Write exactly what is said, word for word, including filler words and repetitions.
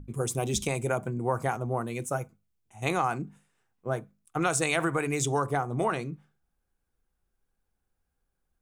person. I just can't get up and work out in the morning. It's like, hang on. Like, I'm not saying everybody needs to work out in the morning,